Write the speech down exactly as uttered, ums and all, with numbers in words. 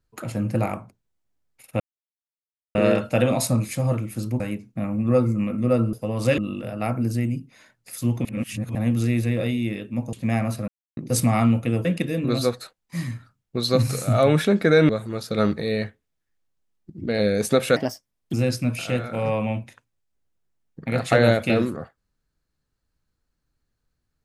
عشان تلعب. مم. تقريبا اصلا الشهر الفيسبوك سعيد يعني لولا لولا خلاص زي الالعاب اللي زي دي. الفيسبوك مش يعني هيبقى زي زي اي موقع اجتماعي مثلا تسمع عنه كده، لينكد ان مثلا. بالظبط. بالظبط، او مش لينكد ان مثلا ايه، آه، سناب شات مثلا. زي سناب شات، آه، اه ممكن حاجات شبه حاجة كده. فاهم.